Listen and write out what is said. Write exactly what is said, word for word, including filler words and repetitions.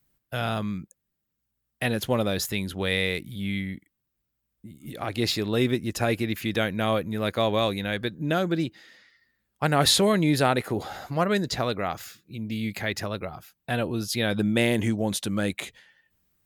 Um, and it's one of those things where you, I guess you leave it, you take it if you don't know it, and you're like, oh, well, you know, but nobody, I know, I saw a news article, might have been the Telegraph, in the U K Telegraph, and it was, you know, the man who wants to make